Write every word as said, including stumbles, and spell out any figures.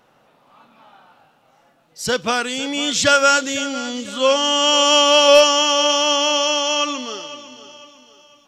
سپری می شود این ظلم